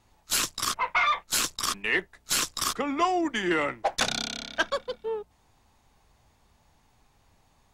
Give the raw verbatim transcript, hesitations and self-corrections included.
Nickelodeon.